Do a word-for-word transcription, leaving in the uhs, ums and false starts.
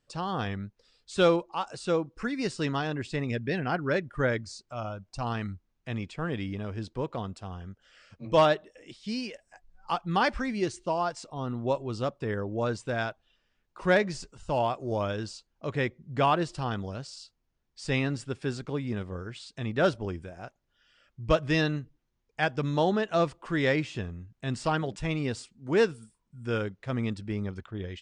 time. So, uh, so previously my understanding had been, and I'd read Craig's uh, Time and Eternity, you know, his book on time, mm-hmm. but he, uh, my previous thoughts on what was up there was that Craig's thought was, okay, God is timeless, sans the physical universe, and he does believe that. But then at the moment of creation and simultaneous with the coming into being of the creation,